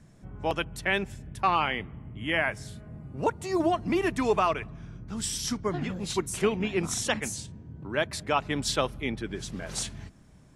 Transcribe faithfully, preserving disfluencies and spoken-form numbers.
For the tenth time, yes. What do you want me to do about it? Those super mutants would kill me in seconds. Rex got himself into this mess.